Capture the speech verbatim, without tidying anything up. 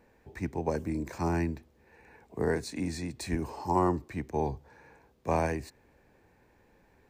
people by being kind, where it's easy to harm people by